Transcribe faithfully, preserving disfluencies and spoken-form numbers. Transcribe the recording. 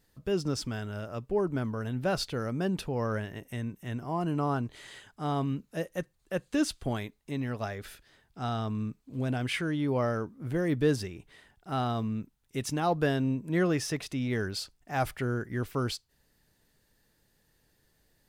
a businessman, a, a board member, an investor, a mentor, and and, and on and on. Um, at at this point in your life, um, when I'm sure you are very busy, um, it's now been nearly sixty years after your first